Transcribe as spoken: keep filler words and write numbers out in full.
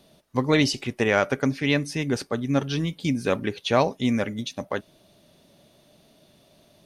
Во главе секретариата Конференции господин Орджоникидзе облегчал и энергично поддерживал.